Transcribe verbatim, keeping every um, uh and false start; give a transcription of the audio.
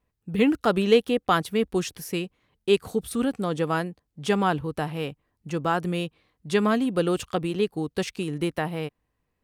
بھنڈ قبیلے کے پانچویں پشت سے ایک خوبصورت نوجوان جمال ہوتا ہے جو بعد میں جمالی بلوچ قبیلے کو تشکیل دیتا ہے ۔